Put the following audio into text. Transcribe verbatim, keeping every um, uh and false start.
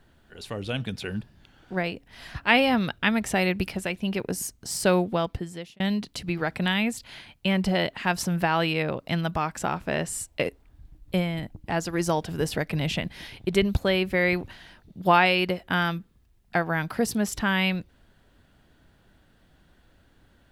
as far as I'm concerned. Right. I am, I'm excited because I think it was so well positioned to be recognized and to have some value in the box office it, in, as a result of this recognition. It didn't play very wide um, around Christmas time.